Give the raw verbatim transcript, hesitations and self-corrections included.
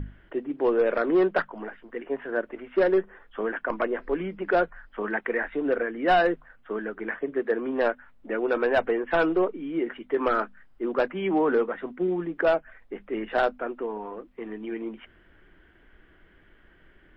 este tipo de herramientas como las inteligencias artificiales sobre las campañas políticas, sobre la creación de realidades, sobre lo que la gente termina de alguna manera pensando, y el sistema educativo, la educación pública, este ya tanto en el nivel inicial